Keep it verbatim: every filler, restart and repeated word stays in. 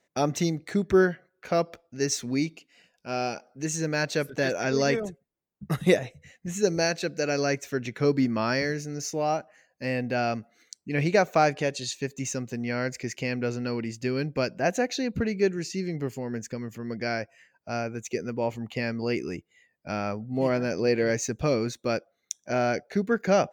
I'm Team Cooper Kupp this week. Uh, this is a matchup that I liked. Yeah, this is a matchup that I liked for Jakobi Meyers in the slot. And, um, you know, he got five catches, fifty-something yards because Cam doesn't know what he's doing. But that's actually a pretty good receiving performance coming from a guy uh, that's getting the ball from Cam lately. Uh, more on that later, I suppose. But uh, Cooper Kupp,